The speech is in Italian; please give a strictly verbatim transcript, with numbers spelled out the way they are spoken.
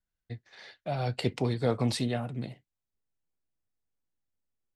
Ehm, che puoi co consigliarmi?